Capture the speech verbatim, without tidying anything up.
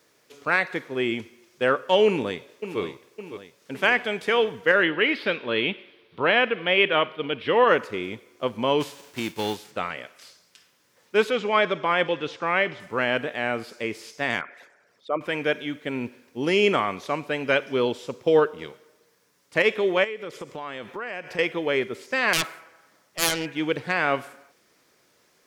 practically their only food. In fact, until very recently, bread made up the majority of most people's diets. This is why the Bible describes bread as a staff, something that you can lean on, something that will support you. Take away the supply of bread, take away the staff, and you would have